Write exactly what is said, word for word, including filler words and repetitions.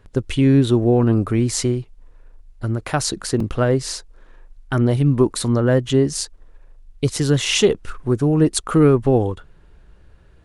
The pews are worn and greasy, and the cassocks in place, and the hymn books on the ledges. It is a ship with all its crew aboard.